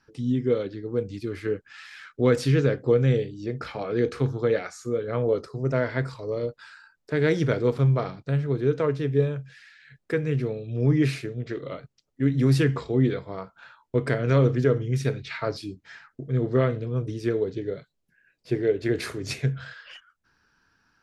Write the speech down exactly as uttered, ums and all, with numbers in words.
第一个这个问题就是，我其实在国内已经考了这个托福和雅思，然后我托福大概还考了大概一百多分吧，但是我觉得到这边跟那种母语使用者，尤尤其是口语的话，我感觉到了比较明显的差距。我我不知道你能不能理解我这个这个这个处境。